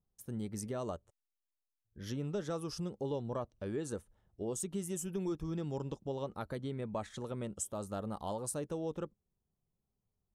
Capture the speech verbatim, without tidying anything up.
негізге алады. Жиында жазушының ұлы Мұрат Әуезов осы кездесудің өтуіне мұрындық болған академия басшылығы мен ұстаздарына алғыс айта отырып,